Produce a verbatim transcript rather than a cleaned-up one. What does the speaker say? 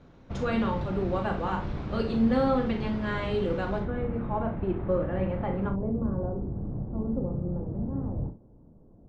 ช่วยน้องเขาดูว่าแบบว่าเอออินเนอร์มันเป็นยังไงหรือแบบว่าช่วยวิเคราะห์แบบปีดเปิดอะไรเงี้ยแต่นี่น้องเล่นมาแล้วเรารู้สึกว่ามันไม่ได้